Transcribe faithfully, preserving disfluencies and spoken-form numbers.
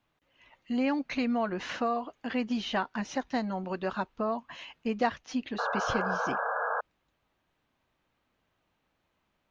Léon Clément Le Fort rédigea un certain nombre de rapports et d'articles spécialisés.